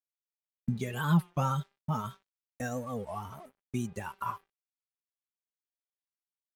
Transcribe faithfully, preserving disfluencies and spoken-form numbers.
Jirafa ha L O R vida.